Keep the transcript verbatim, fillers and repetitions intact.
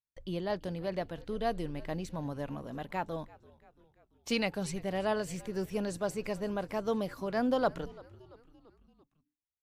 y el alto nivel de apertura de un mecanismo moderno de mercado. China considerará las instituciones básicas del mercado mejorando la productividad